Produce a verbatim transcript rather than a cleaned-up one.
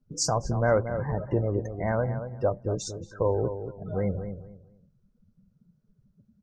South America had dinner with Aaron, Doctors Nicole, and Raymond.